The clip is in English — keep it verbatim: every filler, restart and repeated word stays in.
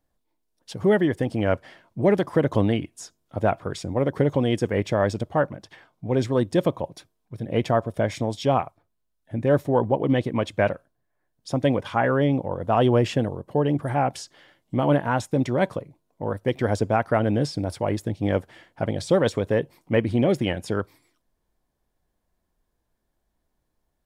So whoever you're thinking of, what are the critical needs of that person? What are the critical needs of H R as a department? What is really difficult with an H R professional's job? And therefore, what would make it much better? Something with hiring or evaluation or reporting, perhaps? You might want to ask them directly. Or if Victor has a background in this, and that's why he's thinking of having a service with it, maybe he knows the answer.